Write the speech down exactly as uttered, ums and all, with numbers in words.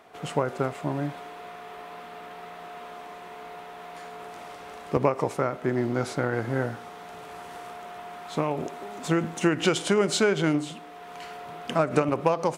Just wipe that for me. The buccal fat being in this area here. So through, through just two incisions, I've done the buccal